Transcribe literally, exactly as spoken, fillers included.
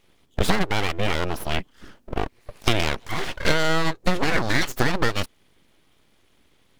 It's not a bad idea, honestly. But, yeah. Um, there's not a weird thing about this.